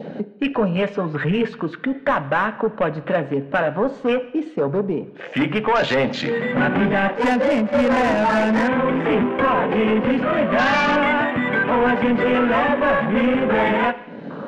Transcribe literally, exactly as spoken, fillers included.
E conheça os riscos que o tabaco pode trazer para você e seu bebê. Fique com a gente. A vida que a gente leva não se pode descuidar, ou a gente leva a vida.